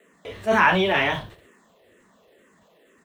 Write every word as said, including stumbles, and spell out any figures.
สถานีไหนอะ